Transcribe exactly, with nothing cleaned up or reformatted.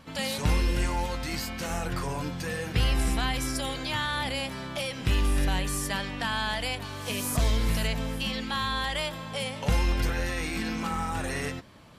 Sogno di star con te. Mi fai sognare e mi fai saltare e oltre il mare e oltre il mare.